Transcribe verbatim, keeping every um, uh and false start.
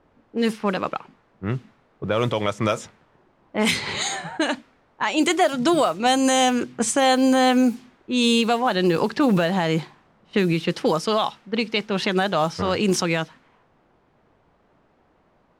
Nu får det vara bra. Mm. Och det har du inte ångrat sedan dess? Nej, inte där och då, men eh, sen eh, i, vad var det nu, oktober här tjugo tjugotvå, så ja, drygt ett år senare då, så mm. insåg jag att